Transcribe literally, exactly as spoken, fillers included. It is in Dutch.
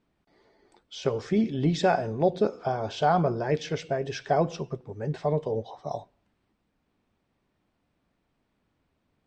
Sophie, Lisa en Lotte waren samen leidsters bij de scouts op het moment van het ongeval.